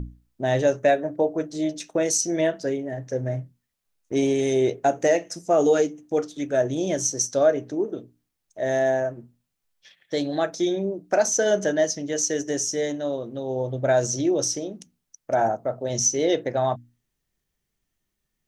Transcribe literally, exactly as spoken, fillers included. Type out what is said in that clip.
né? Já pega um pouco de, de conhecimento aí, né, também. E até que tu falou aí de Porto de Galinhas, essa história e tudo, tem uma aqui em Pra Santa, né? Se um dia vocês descerem no, no, no Brasil, assim, para para conhecer, pegar uma